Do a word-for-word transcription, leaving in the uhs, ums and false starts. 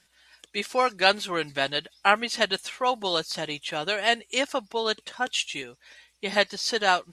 Before guns were invented, armies had to throw bullets at each other, and if a bullet touched you, you had to sit out